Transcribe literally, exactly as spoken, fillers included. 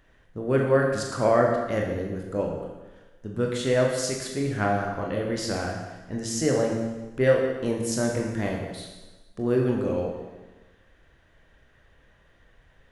The woodwork is carved ebony with gold. The bookshelves six feet high on every side, and the ceiling built in sunken panels, blue and gold.